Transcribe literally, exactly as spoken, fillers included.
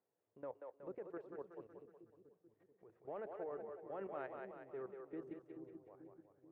No, look at verse fourteen. With one accord, one mind, they were busy doing what?